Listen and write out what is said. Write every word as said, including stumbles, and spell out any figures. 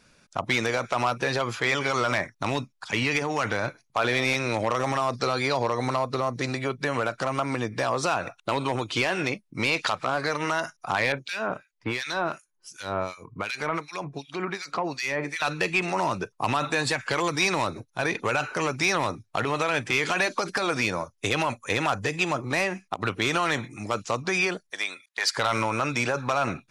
අපි ඉඳගත් අමාත්‍යාංශ අපි ෆේල් කරලා නැහැ. නමුත් අයිය ගැහුවට පළවෙනියෙන් හොරගම නවත්තලා ගියා හොරගම නවත්තලා ඉන්න කිව්වොත් එහෙම වැඩක් කරන්න නම් වෙන්නේ නැහැ අවසානේ. නමුත් මම කියන්නේ මේ කතා කරන අයට තියෙන වැඩ කරන්න පුළුවන් පුද්ගලු ටික කවුද? එයාගේ තියෙන අත්දැකීම් මොනවද? අමාත්‍යාංශයක් කරලා තියෙනවද? හරි වැඩක් කරලා තියෙනවද? අඩුම තරමේ තේ කඩයක්වත් කරලා තියෙනවද? එහෙම එහෙම අත්දැකීමක් නැහැ. අපිට පේනවනේ මොකක්ද සත්‍ය කියලා. ඉතින් ටෙස්ට් කරන්න ඕන නම් දීලත් බලන්න.